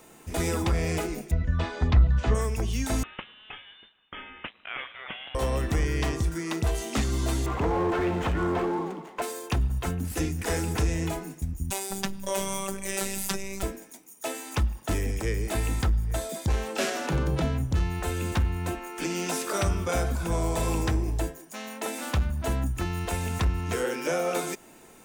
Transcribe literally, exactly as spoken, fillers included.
away from you, always with you, going through thick and thin, or anything, yeah. Please come back home. Your love